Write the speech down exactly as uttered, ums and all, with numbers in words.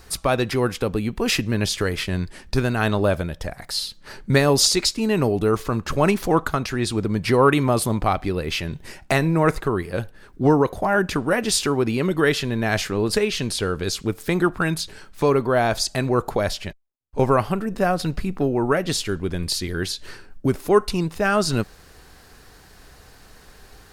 by the George W. Bush administration to the nine eleven attacks. Males sixteen and older from twenty-four countries with a majority Muslim population and North Korea were required to register with the Immigration and Naturalization Service with fingerprints, photographs, and were questioned. Over one hundred thousand people were registered within Sears, with fourteen thousand of